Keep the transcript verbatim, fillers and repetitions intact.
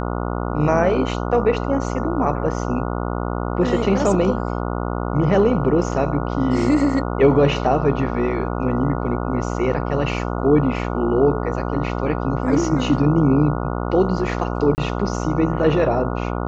Mas talvez tenha sido um mapa, assim. Poxa, Ai, Chainsaw nossa, Man por... me relembrou, sabe, o que eu gostava de ver no anime quando eu comecei, era aquelas cores loucas, aquela história que não faz Uhum. sentido nenhum, com todos os fatores possíveis e exagerados.